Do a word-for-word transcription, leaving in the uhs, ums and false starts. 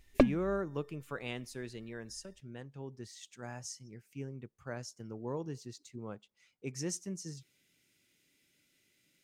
you're looking for answers and you're in such mental distress and you're feeling depressed and the world is just too much. Existence is